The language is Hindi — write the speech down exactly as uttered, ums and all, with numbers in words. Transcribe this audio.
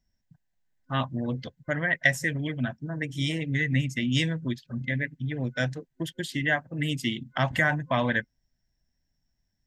हाँ वो तो, पर मैं ऐसे रूल बनाता हूँ ना, देखिए ये मुझे नहीं चाहिए, ये मैं पूछ रहा हूँ कि अगर ये होता है तो कुछ कुछ चीजें आपको नहीं चाहिए, आपके हाथ में पावर है।